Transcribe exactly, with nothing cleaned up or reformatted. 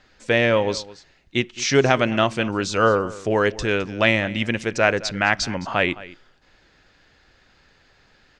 fails, it should have enough in reserve for it to land, even if it's at its maximum height.